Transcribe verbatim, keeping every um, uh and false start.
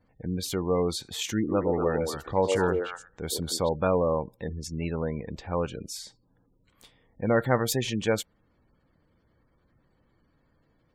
in Mister Rowe's street-level awareness of culture, there's some Saul Bellow in his needling intelligence. In our conversation just